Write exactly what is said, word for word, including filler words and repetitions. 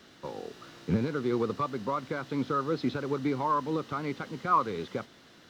In an interview with the Public Broadcasting Service, he said it would be horrible if tiny technicalities kept